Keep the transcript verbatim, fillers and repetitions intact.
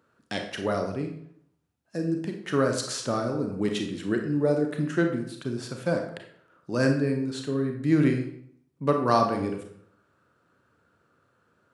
Actuality, and the picturesque style in which it is written rather contributes to this effect, lending the story beauty, but robbing it of